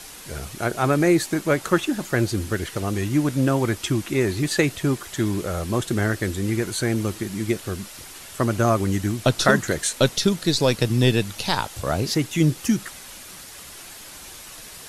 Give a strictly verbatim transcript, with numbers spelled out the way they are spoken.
Yeah. I, I'm amazed that, well, of course, you have friends in British Columbia. You wouldn't know what a toque is. You say toque to uh, most Americans, and you get the same look that you get for, from a dog when you do a card toque, tricks. A toque is like a knitted cap, right? C'est une toque.